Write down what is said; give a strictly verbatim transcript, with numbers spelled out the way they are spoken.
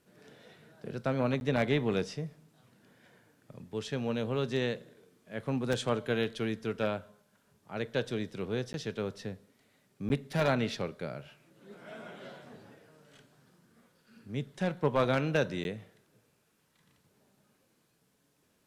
তো এটা তো আমি অনেক দিন আগেই বলেছি। বসে মনে হলো যে এখন বোধহয় সরকারের চরিত্রটা আরেকটা চরিত্র হয়েছে, সেটা হচ্ছে মিথ্যা রানী সরকার। মিথ্যার প্রপাগান্ডা দিয়ে